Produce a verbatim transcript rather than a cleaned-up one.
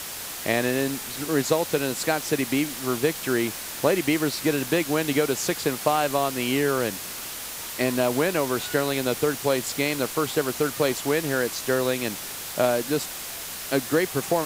And it resulted in a Scott City Beaver victory. Lady Beavers get a big win to go to six and five on the year and and uh, win over Sterling in the third place game, their first ever third place win here at Sterling, and uh, just a great performance.